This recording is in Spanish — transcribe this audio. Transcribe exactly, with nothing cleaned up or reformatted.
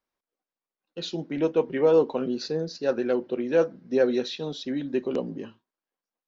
Es un piloto privado con licencia de la Autoridad de Aviación Civil de Colombia.